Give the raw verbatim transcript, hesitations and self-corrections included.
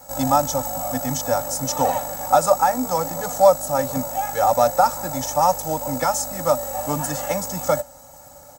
die Mannschaft mit dem stärksten Sturm. Also eindeutige Vorzeichen. Wer aber dachte, die schwarz-roten Gastgeber würden sich ängstlich vergeben,